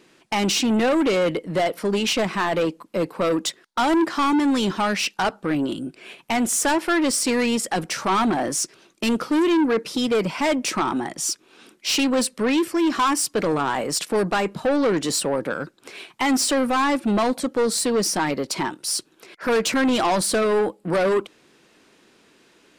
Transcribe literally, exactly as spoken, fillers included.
And she noted that Felicia had a, a, quote, uncommonly harsh upbringing and suffered a series of traumas, including repeated head traumas. She was briefly hospitalized for bipolar disorder and survived multiple suicide attempts. Her attorney also wrote,